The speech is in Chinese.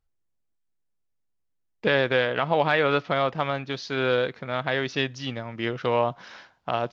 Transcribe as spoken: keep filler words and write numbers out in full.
对对，然后我还有的朋友，他们就是可能还有一些技能，比如说，啊、